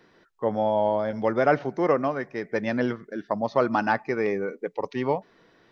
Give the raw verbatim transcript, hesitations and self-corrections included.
como en Volver al Futuro, ¿no? De que tenían el, el famoso almanaque de, de- deportivo